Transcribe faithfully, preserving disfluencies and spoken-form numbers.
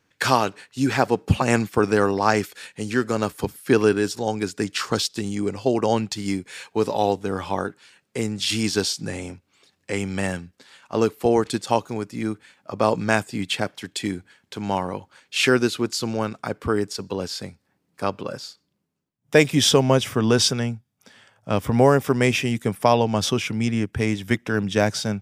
God, you have a plan for their life, and you're going to fulfill it as long as they trust in you and hold on to you with all their heart. In Jesus' name, amen. I look forward to talking with you about Matthew chapter two tomorrow. Share this with someone. I pray it's a blessing. God bless. Thank you so much for listening. Uh, for more information, you can follow my social media page, Victor M. Jackson,